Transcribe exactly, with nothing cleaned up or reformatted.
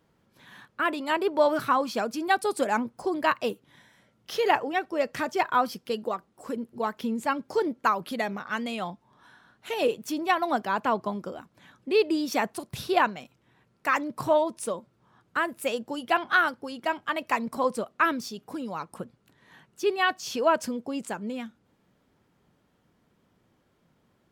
阿玲啊，你无好笑，真正做侪人困甲下，起来有影规个脚趾后是加偌困偌轻松，困倒起来嘛安尼哦。嘿，真正拢会甲我斗广告啊！你理社足忝的，艰苦做，啊坐规工啊规工安尼艰苦做，暗时困偌困，即领树啊剩几十领。